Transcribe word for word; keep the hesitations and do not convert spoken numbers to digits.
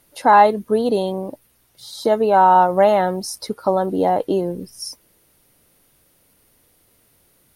tried breeding Cheviot rams to Columbia ewes.